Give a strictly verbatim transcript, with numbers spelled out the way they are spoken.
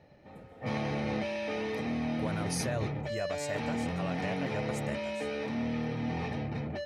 Quan al cel hi ha bassetes, a la terra hi ha pastetes.